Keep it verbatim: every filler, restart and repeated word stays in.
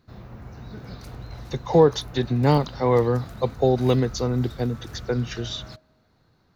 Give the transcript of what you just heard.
The court did not, however, uphold limits on independent expenditures.